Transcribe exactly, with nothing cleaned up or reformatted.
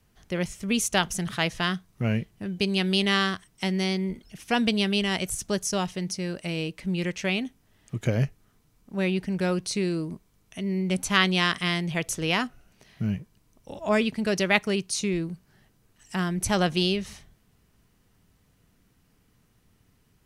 There are three stops in Haifa. Right. Binyamina, and then from Binyamina, it splits off into a commuter train. Okay. Where you can go to Netanya and Herzliya. Right. Or you can go directly to um, Tel Aviv.